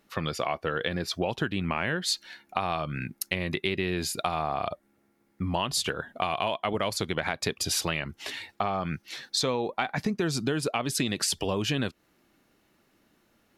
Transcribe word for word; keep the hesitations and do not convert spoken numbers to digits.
from this author, and it's Walter Dean Myers, um, and it is uh, Monster. Uh, I would also give a hat tip to Slam. Um, so I, I think there's there's obviously an explosion of